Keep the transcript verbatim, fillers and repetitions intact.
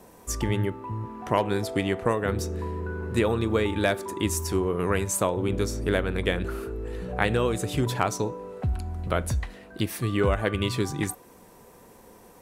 it's giving you problems with your programs, the only way left is to reinstall Windows eleven again. I know it's a huge hassle, but if you are having issues, it's